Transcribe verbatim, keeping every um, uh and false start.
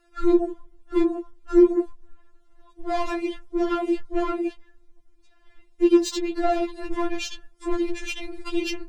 Begins to be guided and punished for the interesting occasion.